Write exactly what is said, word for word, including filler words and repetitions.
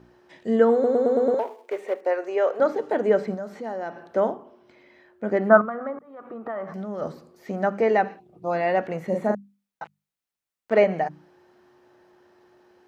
Lo que se perdió, no se perdió, sino se adaptó, porque normalmente ella pinta desnudos, sino que la, bueno, la princesa prenda.